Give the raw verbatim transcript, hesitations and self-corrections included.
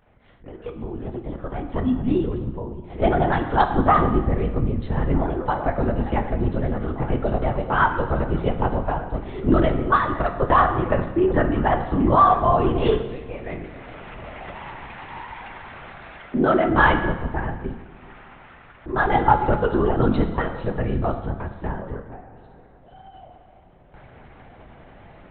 Perché voi avete la potenza di Dio in voi e non è mai troppo tardi per ricominciare. Non importa cosa vi sia accaduto nella vita, che cosa abbiate fatto, cosa vi sia stato fatto, non è mai troppo tardi per spingervi verso un nuovo inizio. Non è mai troppo tardi, ma nel vostro futuro non c'è spazio per il vostro passato.